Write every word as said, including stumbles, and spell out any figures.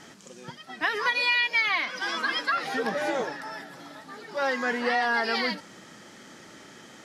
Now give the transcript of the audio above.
Vamos, Mariana! Vai, Mariana! Muito...